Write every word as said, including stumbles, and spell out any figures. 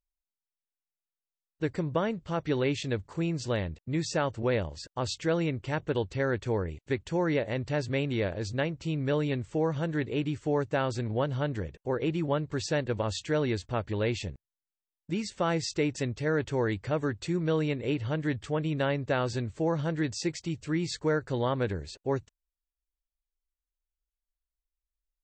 The combined population of Queensland, New South Wales, Australian Capital Territory, Victoria and Tasmania is nineteen million four hundred eighty-four thousand one hundred, or eighty-one percent of Australia's population. These five states and territory cover two million eight hundred twenty-nine thousand four hundred sixty-three square kilometres, or